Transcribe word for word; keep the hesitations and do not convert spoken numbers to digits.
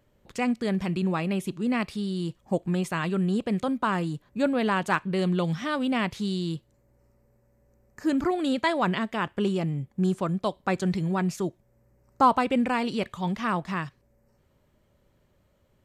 แจ้งเตือนแผ่นดินไหวในสิบวินาทีหกเมษายนนี้เป็นต้นไปย่นเวลาจากเดิมลงห้าวินาทีคืนพรุ่งนี้ไต้หวันอากาศเปลี่ยนมีฝนตกไปจนถึงวันศุกร์ต่อไปเป็นรายละเอียดของข่าวค่ะ